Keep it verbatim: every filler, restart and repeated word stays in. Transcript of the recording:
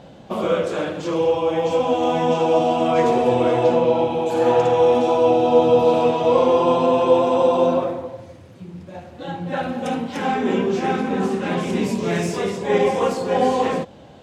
Comfort and joy, joy, joy, joy. In Bethlehem, the carriage, Jesus, blessed babe was born.